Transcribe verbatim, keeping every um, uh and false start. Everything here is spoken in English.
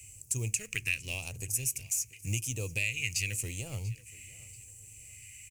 to interpret that law out of existence. Nikki Dobey and Jennifer Young